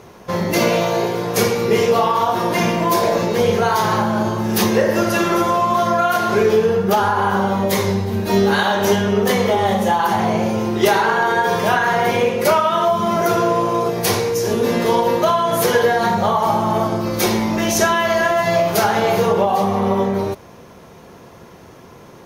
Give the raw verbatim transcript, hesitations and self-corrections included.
มีบอกมีกล่าวและก็จะรู้รักหรือเปล่าอาจจะไม่แน่ใจอยากให้เขารู้ถึงคงต้องแสดงออกไม่ใช่ให้ใครก็บอก